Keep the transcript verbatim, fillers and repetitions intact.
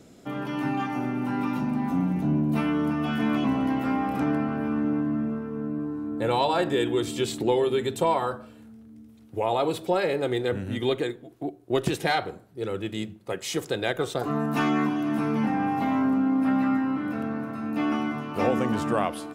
And all I did was just lower the guitar while I was playing. I mean, mm-hmm. you can look at what just happened. You know, did he like shift the neck or something? The whole thing just drops.